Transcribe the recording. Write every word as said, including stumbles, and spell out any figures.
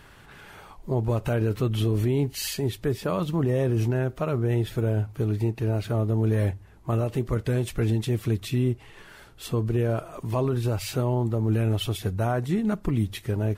Uma boa tarde a todos os ouvintes, em especial as mulheres, né? Parabéns pra, pelo Dia Internacional da Mulher. Uma data importante para a gente refletir sobre a valorização da mulher na sociedade e na política, né?